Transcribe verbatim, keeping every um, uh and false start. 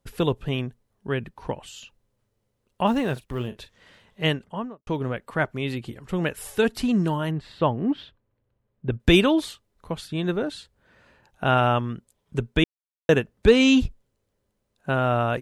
Philippine Red Cross. I think that's brilliant. And I'm not talking about crap music here. I'm talking about thirty-nine songs. The Beatles, Across the Universe. Um, the Beatles, Let It Be. Uh,